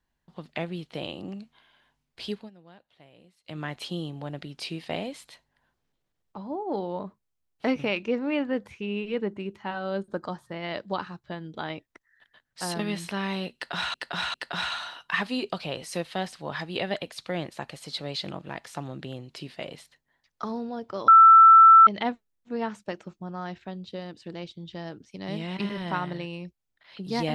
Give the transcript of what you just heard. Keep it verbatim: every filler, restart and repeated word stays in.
Of everything, people in the workplace in my team want to be two-faced. Oh, okay. Give me the tea, the details, the gossip, what happened, like, So um, it's like, have you, okay, so first of all, have you ever experienced like a situation of like someone being two-faced? oh my God. In every aspect of my life, friendships, relationships, you know, even Yeah. family. Yeah,